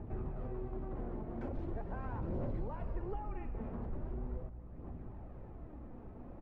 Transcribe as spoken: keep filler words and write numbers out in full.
Locked and loaded.